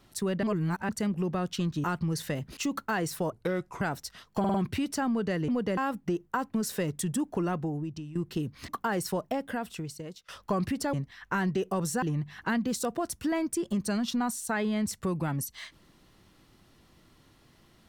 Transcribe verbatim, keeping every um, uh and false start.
to Edamoluna Actem Global Change Atmosphere, chook eyes for aircraft, computer modeling, model have the atmosphere to do collabo with the U K, eyes for aircraft research, computer and they observing and they support plenty international science programs.